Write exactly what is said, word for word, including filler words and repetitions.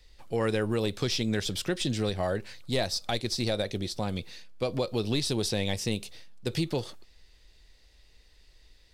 or they're really pushing their subscriptions really hard, yes, I could see how that could be slimy. But what, what Lisa was saying, I think the people,